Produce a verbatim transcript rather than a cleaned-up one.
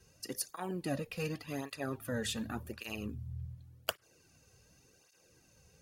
its own dedicated handheld version of the game.